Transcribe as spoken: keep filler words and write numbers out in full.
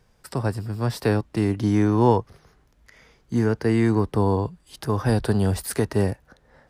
と始めましたよっていう理由を岩田優吾と伊藤隼人に押し付けて